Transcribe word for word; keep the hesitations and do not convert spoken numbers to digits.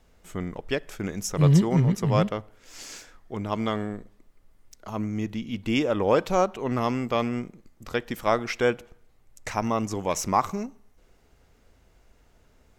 für ein Objekt, für eine Installation mhm, und so weiter. Und haben dann haben mir die Idee erläutert und haben dann direkt die Frage gestellt, kann man sowas machen?